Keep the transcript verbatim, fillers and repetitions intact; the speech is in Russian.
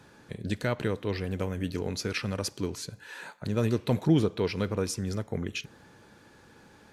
Ди Каприо тоже я недавно видел, он совершенно расплылся. А недавно видел Том Круза тоже, но я, правда, с ним не знаком лично.